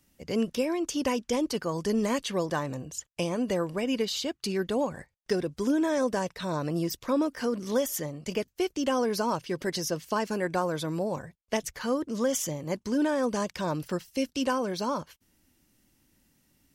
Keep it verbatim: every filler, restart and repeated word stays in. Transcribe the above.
and guaranteed identical to natural diamonds. And they're ready to ship to your door. Go to Blue Nile dot com and use promo code LISTEN to get fifty dollars off your purchase of five hundred dollars or more. That's code LISTEN at Blue Nile dot com for fifty dollars off.